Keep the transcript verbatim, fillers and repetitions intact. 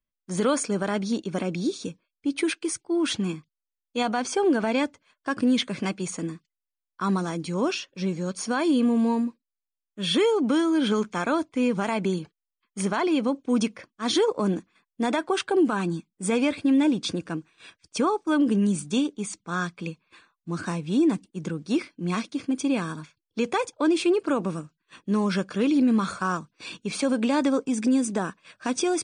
Взрослые воробьи и воробьихи — печушки скучные, и обо всем говорят, как в книжках написано. А молодежь живет своим умом. Жил-был желторотый воробей. Звали его Пудик, а жил он над окошком бани, за верхним наличником, в теплом гнезде из пакли, маховинок и других мягких материалов. Летать он еще не пробовал, но уже крыльями махал и все выглядывал из гнезда. Хотелось